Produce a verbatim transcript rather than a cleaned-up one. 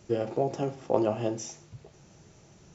You have more time on your hands.